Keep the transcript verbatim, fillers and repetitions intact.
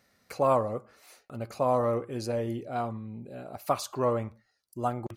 Claro. And a Claro is a, um, a fast-growing language